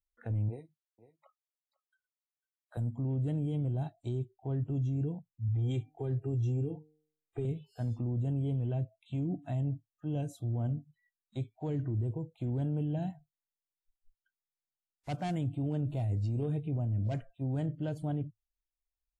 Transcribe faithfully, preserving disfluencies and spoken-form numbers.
करेंगे, कंक्लूजन ये मिला a equal to zero, b equal to zero पे कंक्लूजन ये मिला Q N plus one equal to, देखो क्यू एन मिल रहा है, पता नहीं क्यू एन क्या है, जीरो है कि वन है, but Q N plus one